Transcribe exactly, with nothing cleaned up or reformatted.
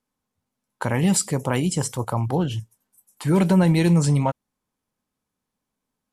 Королевское правительство Камбоджи твердо намерено заниматься